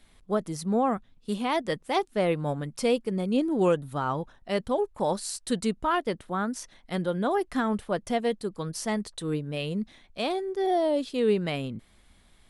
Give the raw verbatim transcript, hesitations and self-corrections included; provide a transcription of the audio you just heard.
What is more, he had at that very moment taken an inward vow at all costs to depart at once and on no account whatever to consent to remain, and uh, he remained.